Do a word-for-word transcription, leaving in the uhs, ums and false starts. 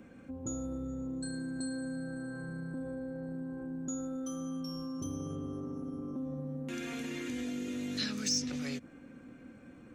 Our story